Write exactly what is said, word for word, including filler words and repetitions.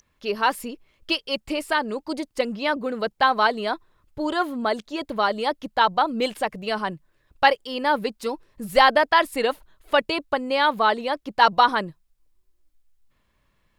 ਕਿਹਾ ਸੀ ਕੀ ਇੱਥੇ ਸਾਨੂੰ ਕੁੱਝ ਚੰਗੀਆਂ ਗੁਣਵੱਤਾ ਵਾਲੀਆਂ ਪੂਰਵ ਮਲਕੀਅਤ ਵਾਲੀਆਂ ਕਿਤਾਬਾਂ ਮਿਲ ਸਕਦੀਆਂ ਹਨ, ਪਰ ਇਹਨਾਂ ਵਿੱਚੋਂ ਜ਼ਿਆਦਾਤਰ ਸਿਰਫ਼ ਫਟੇ ਪੰਨਿਆਂ ਵਾਲੀਆਂ ਕਿਤਾਬਾਂ ਹਨ।